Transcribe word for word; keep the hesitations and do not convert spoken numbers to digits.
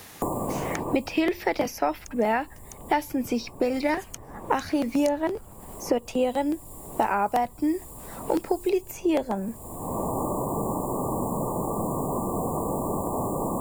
Mit Hilfe der Software lassen sich Bilder archivieren, sortieren, bearbeiten und publizieren.